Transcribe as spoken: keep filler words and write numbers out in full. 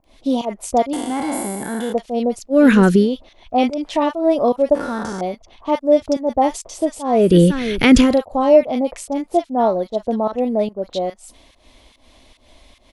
He had studied medicine under the famous Boerhaave, and in traveling over the continent, had lived in the best society, and had acquired an extensive knowledge of the modern languages.